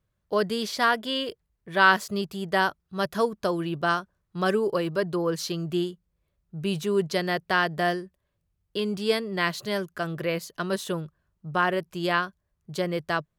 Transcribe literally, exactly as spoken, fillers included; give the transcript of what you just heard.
ꯑꯣꯗꯤꯁꯥꯒꯤ ꯔꯥꯖꯅꯤꯇꯤꯗ ꯃꯊꯧ ꯇꯧꯔꯤꯕ ꯃꯔꯨꯑꯣꯏꯕ ꯗꯣꯜꯁꯤꯡꯗꯤ ꯕꯤꯖꯨ ꯖꯅꯇꯥ ꯗꯜ, ꯏꯟꯗꯤꯌꯟ ꯅꯦꯁꯅꯦꯜ ꯀꯪꯒ꯭ꯔꯦꯁ ꯑꯃꯁꯨꯡ ꯚꯥꯔꯇꯤꯌ ꯖꯅꯇꯥ